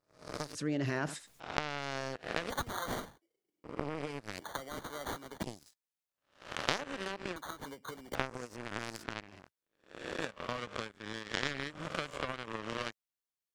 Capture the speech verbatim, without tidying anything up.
Three and a half.